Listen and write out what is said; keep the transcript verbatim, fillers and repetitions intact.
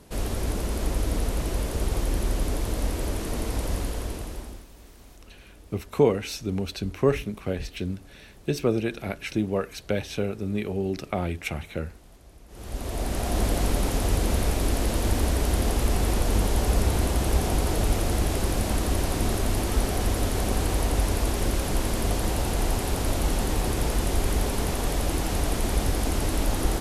Of course, the most important question is whether it actually works better than the old eye tracker.